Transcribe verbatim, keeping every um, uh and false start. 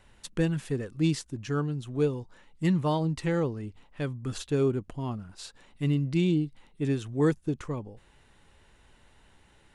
benefit at least the Germans will involuntarily have bestowed upon us, and indeed it is worth the trouble.